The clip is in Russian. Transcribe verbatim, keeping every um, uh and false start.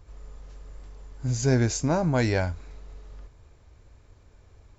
the весна моя